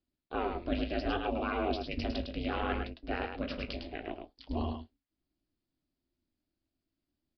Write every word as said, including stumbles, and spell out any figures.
Um, but he does not allow us to be tempted beyond that which we can handle. Wow.